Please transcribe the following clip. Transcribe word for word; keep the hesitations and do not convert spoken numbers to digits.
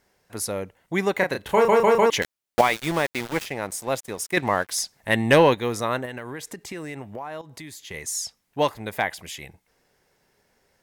episode, we look at the toilet torture, why you might be wishing on celestial skid marks, and Noah goes on an Aristotelian wild deuce chase. Welcome to Fax Machine.